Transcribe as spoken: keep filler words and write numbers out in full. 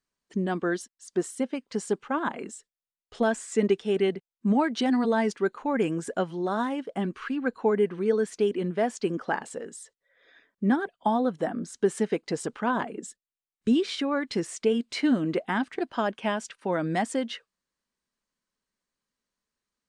numbers specific to surprise, plus syndicated, more generalized recordings of live and pre-recorded real estate investing classes. Not all of them specific to surprise. Be sure to stay tuned after the podcast for a message